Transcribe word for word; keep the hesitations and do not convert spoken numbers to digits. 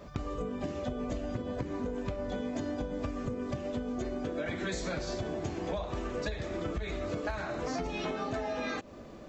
Merry Christmas. One, two, three, hands.